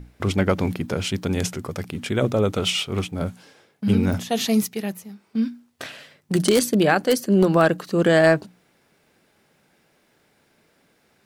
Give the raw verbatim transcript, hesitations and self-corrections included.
różne gatunki też i to nie jest tylko taki chill-out, ale też różne inne. Mhm, szersza inspiracja. Mhm. Gdzie jestem ja? To jest ten numer, który